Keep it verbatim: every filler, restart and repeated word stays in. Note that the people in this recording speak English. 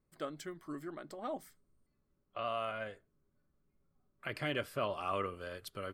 done to improve your mental health? Uh, I kind of fell out of it, but I